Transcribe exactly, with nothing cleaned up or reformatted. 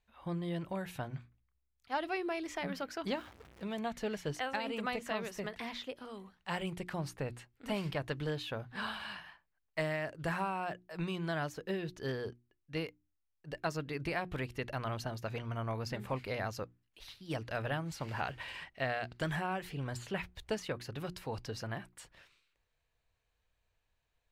Hon är ju en orphan. Ja, det var ju Miley Cyrus också. Ja, men naturligtvis. Alltså, är inte Miley Cyrus, konstigt? Men Ashley O. Är det inte konstigt? Tänk att det blir så. Eh, det här mynnar alltså ut i... Det, det, alltså det, det är på riktigt en av de sämsta filmerna någonsin. Mm. Folk är alltså helt överens om det här. Eh, den här filmen släpptes ju också. Det var tvåtusenett.